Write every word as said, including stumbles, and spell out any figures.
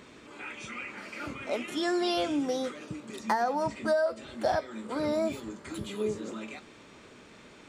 If you leave me, I will break up with you.